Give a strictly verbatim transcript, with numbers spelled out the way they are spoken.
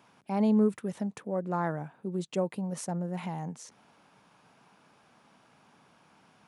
Annie moved with him toward Lyra, who was joking with some of the hands.